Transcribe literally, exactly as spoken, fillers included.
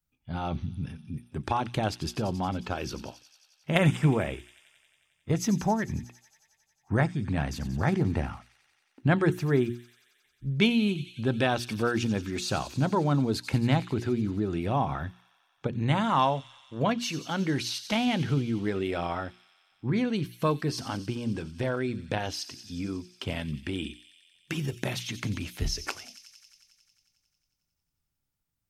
Uh, the podcast is still monetizable. Anyway, it's important. Recognize them. Write them down. Number three, be the best version of yourself. Number one was connect with who you really are. But now, once you understand who you really are, really focus on being the very best you can be. Be the best you can be physically.